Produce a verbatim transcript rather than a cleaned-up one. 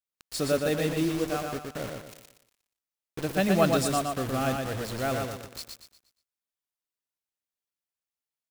so that they may be without reproach. But if anyone does not provide for his relatives,